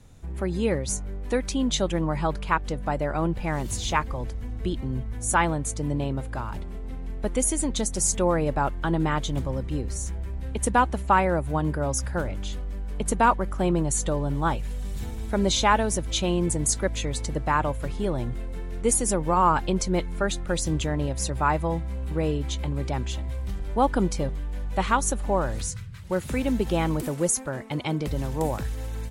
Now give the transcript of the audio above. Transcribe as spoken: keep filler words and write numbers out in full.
For years, thirteen children were held captive by their own parents, shackled, beaten, silenced in the name of God. But this isn't just a story about unimaginable abuse. It's about the fire of one girl's courage. It's about reclaiming a stolen life. From the shadows of chains and scriptures to the battle for healing, this is a raw, intimate, first-person journey of survival, rage, and redemption. Welcome to The House of Horrors, where freedom began with a whisper and ended in a roar.